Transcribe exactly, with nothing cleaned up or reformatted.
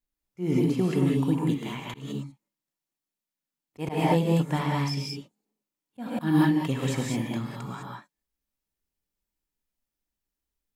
Tyynyt juuri niin kuin pitääkin. Terveitto pääsi ja annan kehosi rentoutua.